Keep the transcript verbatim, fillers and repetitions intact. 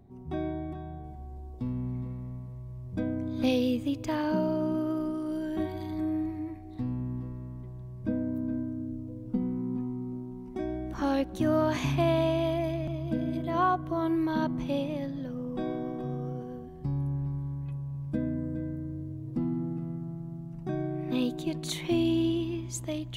Lay thee down, park your head up on my pillow, naked trees they